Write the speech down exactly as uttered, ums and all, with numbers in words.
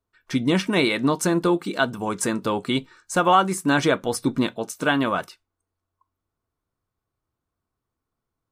či dnešné jednocentovky a dvojcentovky sa vlády snažia postupne odstraňovať.